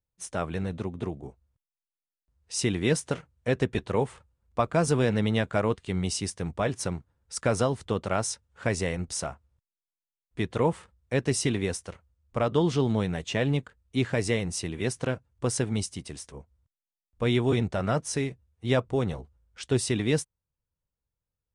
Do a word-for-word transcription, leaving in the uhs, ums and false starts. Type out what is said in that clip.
представлены друг другу. Сильвестр, это Петров, показывая на меня коротким мясистым пальцем, сказал в тот раз хозяин пса. Петров, это Сильвестр, продолжил мой начальник и хозяин Сильвестра по совместительству. По его интонации я понял, что Сильвестр